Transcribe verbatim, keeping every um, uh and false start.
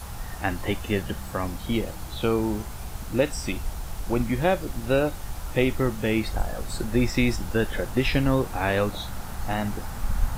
and take it from here. So let's see. When you have the paper based I E L T S, this is the traditional I E L T S, and